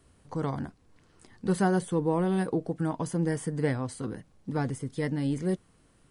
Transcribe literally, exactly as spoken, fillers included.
korona. Do sada su obolele ukupno osamdeset dve osobe, dvadeset jedna je izlečena,